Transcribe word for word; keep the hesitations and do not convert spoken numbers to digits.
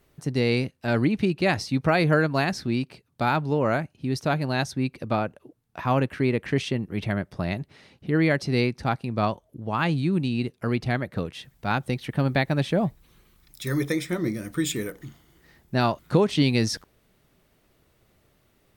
today a repeat guest. You probably heard him last week, Bob Laura. He was talking last week about how to create a Christian retirement plan. Here we are today talking about why you need a retirement coach. Bob, thanks for coming back on the show. Jeremy, thanks for having me again. I appreciate it. Now, coaching is